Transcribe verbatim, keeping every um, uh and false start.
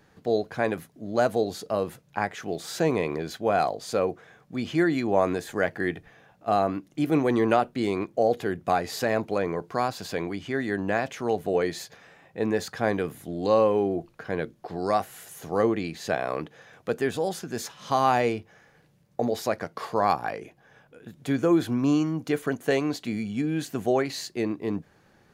kind of levels of actual singing as well. So we hear you on this record, um, even when you're not being altered by sampling or processing, we hear your natural voice in this kind of low, kind of gruff, throaty sound. But there's also this high, almost like a cry. Do those mean different things? Do you use the voice in, in